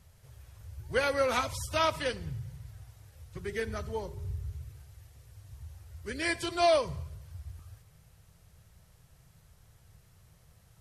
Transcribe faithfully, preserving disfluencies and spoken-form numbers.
where we'll have staffing to begin that work. We need to know